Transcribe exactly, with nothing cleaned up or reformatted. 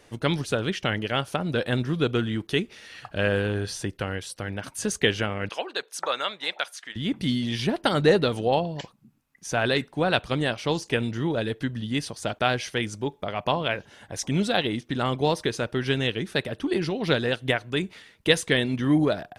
Comme vous le savez, je suis un grand fan de Andrew W K. Euh, c'est un, c'est un artiste que j'ai un drôle de petit bonhomme bien particulier. Puis j'attendais de voir ça allait être quoi la première chose qu'Andrew allait publier sur sa page Facebook par rapport à, à ce qui nous arrive, puis l'angoisse que ça peut générer. Fait qu'à tous les jours, j'allais regarder qu'est-ce qu'Andrew